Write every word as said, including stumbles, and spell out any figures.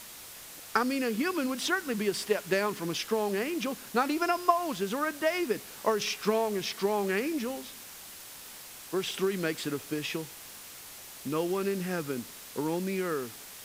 I mean, a human would certainly be a step down from a strong angel. Not even a Moses or a David are as strong as strong angels. Verse three makes it official. No one in heaven or on the earth